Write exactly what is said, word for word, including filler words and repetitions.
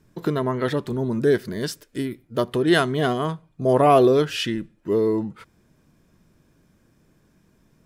Când am angajat un om în D F Nest, e datoria mea morală și uh,